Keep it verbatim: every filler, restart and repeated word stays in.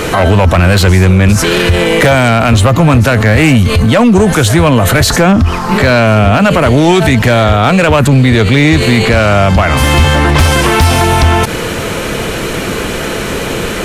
algú del Penedès, evidentment, que ens va comentar que, ei, hi ha un grup que es diuen La Fresca, que han aparegut i que han gravat un videoclip i que, bueno...